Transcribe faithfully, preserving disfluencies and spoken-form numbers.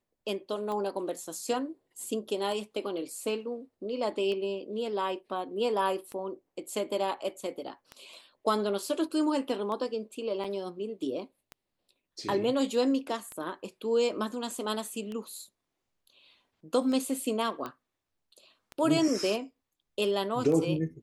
en torno a una conversación sin que nadie esté con el celu, ni la tele, ni el iPad, ni el iPhone, etcétera, etcétera. Cuando nosotros tuvimos el terremoto aquí en Chile el año dos mil diez, sí. Al menos yo en mi casa estuve más de una semana sin luz, dos meses sin agua. Por Uf, ende, en la noche